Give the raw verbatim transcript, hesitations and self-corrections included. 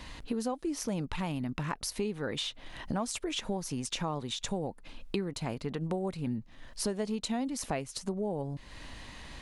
He was obviously in pain and perhaps feverish, and Osterbridge Hawsey's childish talk irritated and bored him, so that he turned his face to the wall.